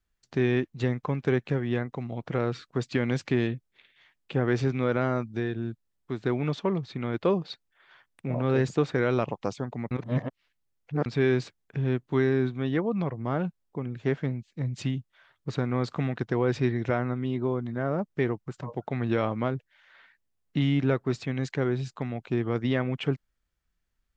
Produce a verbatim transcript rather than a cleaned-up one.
Este, ya encontré que habían como otras cuestiones que, que a veces no era del, pues de uno solo, sino de todos. Uno Ok. de estos era la rotación, como no- entonces, eh, pues me llevo normal con el jefe en, en sí. O sea, no es como que te voy a decir gran amigo ni nada, pero pues tampoco me llevaba mal. Y la cuestión es que a veces como que evadía mucho el